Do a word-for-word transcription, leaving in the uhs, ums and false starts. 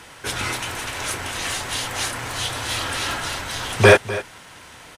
That, that.